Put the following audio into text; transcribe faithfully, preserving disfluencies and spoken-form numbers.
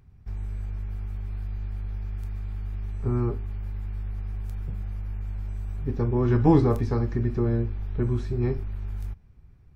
by tam bolo, že bus napísané, keby to je pre busy, nie?